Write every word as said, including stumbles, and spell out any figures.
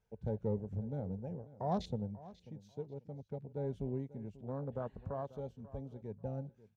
we'll take over from them. And they were awesome. And she'd sit with them a couple days a week and just learn about the process and things that get done.